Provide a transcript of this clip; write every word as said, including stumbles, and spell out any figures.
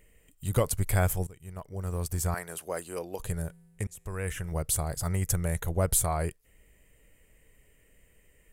you got to be careful that you're not one of those designers where you're looking at inspiration websites. I need to make a website